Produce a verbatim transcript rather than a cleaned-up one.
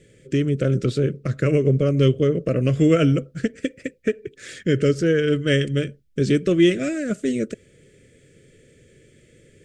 Steam y tal, entonces acabo comprando el juego para no jugarlo. Entonces me, me, me siento bien, ah, fíjate.